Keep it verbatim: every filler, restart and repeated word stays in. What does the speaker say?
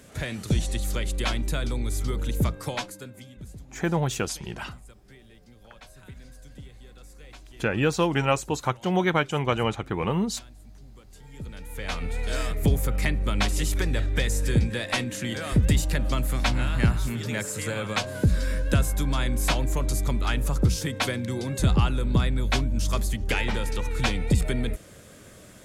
pennt richtig frech, die Einteilung ist wirklich verkorkst. 최동호 씨였습니다. 자, 이어서 우리나라 스포츠 각 종목의 발전 과정을 살펴보는 entfernt. Wofür kennt man mich? Ich bin der Beste in der Entry. Dich kennt man für... Ja, merkst du selber. Dass du meinen Soundfront, das kommt einfach geschickt, wenn du unter alle meine Runden schreibst, wie geil das doch klingt. Ich bin mit...